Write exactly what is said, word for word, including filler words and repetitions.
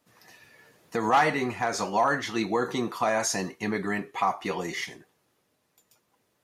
The riding has a largely working class and immigrant population.